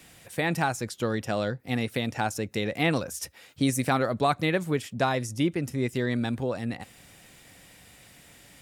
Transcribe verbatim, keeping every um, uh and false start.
fantastic storyteller and a fantastic data analyst. He's the founder of Blocknative, which dives deep into the Ethereum mempool and